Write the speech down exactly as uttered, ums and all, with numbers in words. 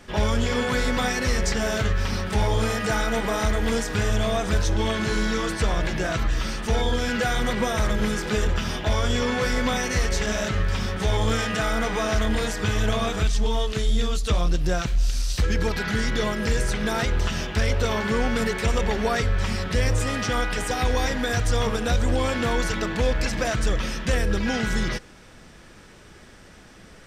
On your way, my dear child, falling down a bottomless pit, or eventually you'll starve to death. Falling down a bottomless pit. On your way, my dear child, falling down a bottomless pit, or eventually you'll starve to death. We both agreed on this tonight. Paint the room any color but white. Dancing drunk is how I met her, and everyone knows that the book is better than the movie.